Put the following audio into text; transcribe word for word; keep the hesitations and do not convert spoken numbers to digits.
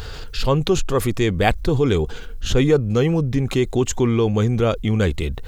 সন্তোষ ট্রফিতে ব্যর্থ হলেও সৈয়দ নঈমুদ্দিনকে কোচ করল মহিন্দ্রা ইউনাইটেড